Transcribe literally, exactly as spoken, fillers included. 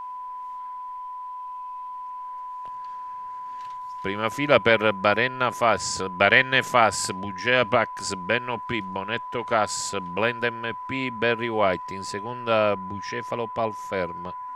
Prima fila per Barenna Fass, Barenne Fass, Bugea Pax, Benno P, Bonetto Cass, Blend M P, Barry White. In seconda Bucefalo Palferma.